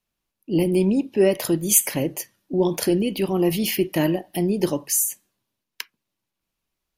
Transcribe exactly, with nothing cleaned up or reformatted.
L'anémie peut être discrète ou entraîner durant la vie fœtale un hydrops.